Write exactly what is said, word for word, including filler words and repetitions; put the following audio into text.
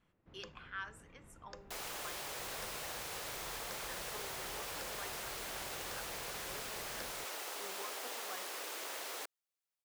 it has its own like